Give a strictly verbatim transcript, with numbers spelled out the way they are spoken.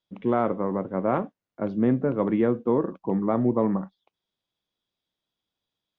Clar del Berguedà esmenta Gabriel Tor com l'amo del mas.